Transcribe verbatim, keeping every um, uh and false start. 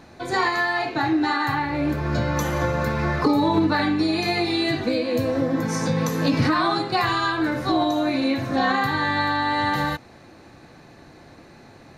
Tijd bij mij, kom wanneer je wilt. Ik hou een kamer voor je vrij.